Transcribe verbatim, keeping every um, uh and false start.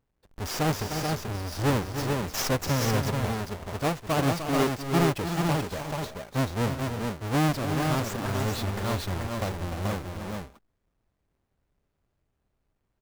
The sunset is zero, zero, setting reservoir. Without fighting spirits, we just fight back. The winds are constant, constant, constant, fighting low.